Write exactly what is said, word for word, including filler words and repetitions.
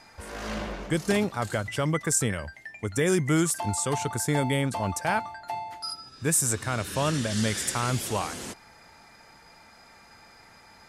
Good thing I've got Chumba Casino. With daily boost and social casino games on tap, this is the kind of fun that makes time fly.